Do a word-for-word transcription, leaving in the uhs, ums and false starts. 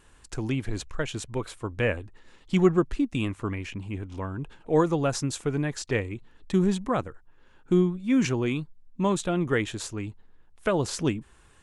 to leave his precious books for bed, he would repeat the information he had learned, or the lessons for the next day, to his brother, who usually, most ungraciously, fell asleep